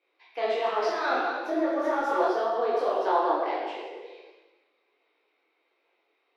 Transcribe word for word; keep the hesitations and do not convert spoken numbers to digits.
感觉好像真的不知道什么时候会中招那种感觉。